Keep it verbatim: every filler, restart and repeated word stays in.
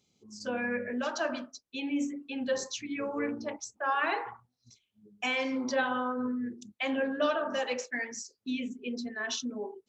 So a lot of it is industrial textile, and um, and a lot of that experience is international.